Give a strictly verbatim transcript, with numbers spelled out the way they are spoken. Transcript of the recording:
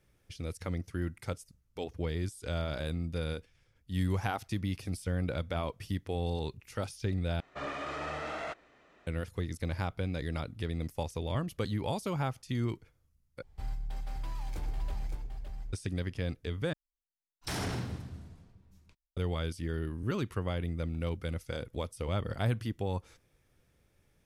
that's coming through cuts both ways. Uh, and the, you have to be concerned about people trusting that an earthquake is going to happen, that you're not giving them false alarms, but you also have to a significant event. Otherwise, you're really providing them no benefit whatsoever. I had people